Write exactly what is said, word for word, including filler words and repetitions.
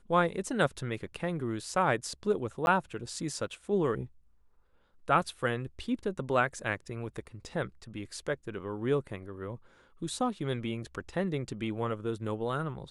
Why, it's enough to make a kangaroo's side split with laughter to see such foolery. Dot's friend peeped at the blacks acting with the contempt to be expected of a real kangaroo, who saw human beings pretending to be one of those noble animals.